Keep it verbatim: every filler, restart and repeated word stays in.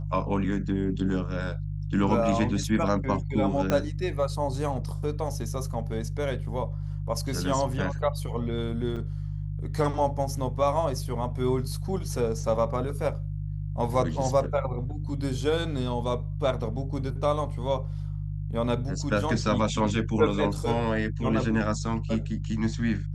à- au lieu de, de leur, euh, de leur Bah, obliger on de suivre espère un que, que la parcours. euh, mentalité va changer entre-temps, c'est ça ce qu'on peut espérer, tu vois. Parce que je si on vient l'espère. encore sur le, le comment pensent nos parents et sur un peu old school, ça, ça va pas le faire. On va, Oui, on va j'espère. perdre beaucoup de jeunes et on va perdre beaucoup de talents, tu vois. Il y en a beaucoup de J'espère que gens ça qui, va qui changer pour peuvent nos être, enfants et il y pour en les a beaucoup. générations qui, qui, qui nous suivent.